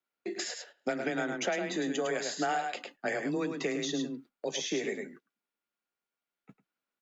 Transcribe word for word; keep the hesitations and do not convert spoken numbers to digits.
than when I'm trying to enjoy a snack I have no intention of sharing.